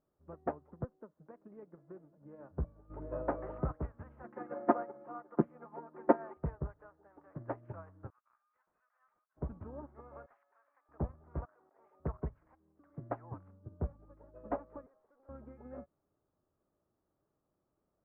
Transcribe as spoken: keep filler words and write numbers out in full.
Was sollst du bist das Battle gewinnen, yeah. yeah. Ich mach dir sicher keinen zweiten Part, doch jede Woche gesagt, der sagt das dem Text echt scheiße. Bist du doof? Was ich perfekte Runden mache, bin ich doch nicht fett, du Idiot. Wer verliert zu null gegen den